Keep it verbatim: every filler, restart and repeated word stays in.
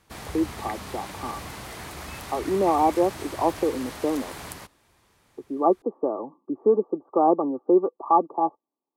pagepod dot com. Our email address is also in the show notes. If you like the show, be sure to subscribe on your favorite podcast